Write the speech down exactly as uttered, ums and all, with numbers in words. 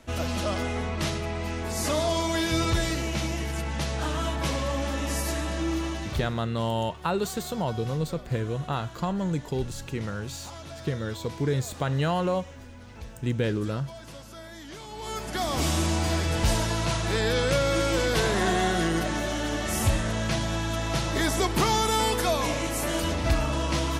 Si chiamano allo stesso modo, non lo sapevo. Ah, commonly called skimmers. Skimmers, oppure in spagnolo libellula.